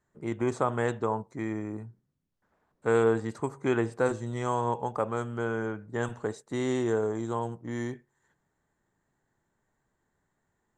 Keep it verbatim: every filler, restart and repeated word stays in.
et deux cents mètres. Donc, euh, euh, je trouve que les États-Unis ont, ont quand même euh, bien presté. Euh, ils ont eu